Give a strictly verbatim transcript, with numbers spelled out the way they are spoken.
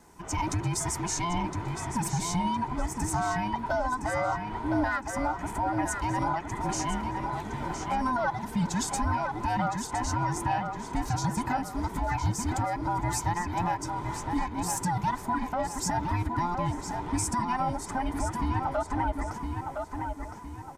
To introduce this machine, this machine was designed for maximum performance in an electric machine. And a lot of the features to it that are special is that the efficiency comes from the four A C drive motors that are in it. Yet you still get a forty-five percent rateability. You still get almost twenty-four feet.